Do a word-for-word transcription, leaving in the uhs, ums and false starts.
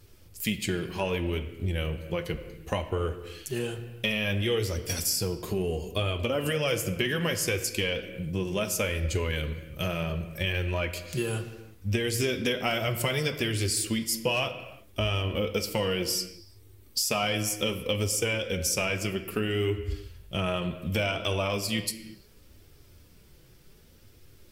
feature Hollywood, you know, like a proper. Yeah. And you're always like, that's so cool. Uh, but I've realized the bigger my sets get, the less I enjoy them. Um, and like, yeah, there's a, there, I, I'm finding that there's a sweet spot um, as far as size of, of a set and size of a crew um, that allows you to